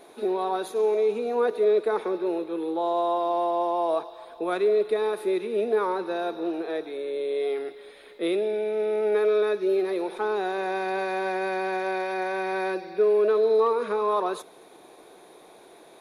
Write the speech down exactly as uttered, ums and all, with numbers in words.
ورسوله وتلك حدود الله وللكافرين عذاب أليم. إن الذين يحادون الله ورسوله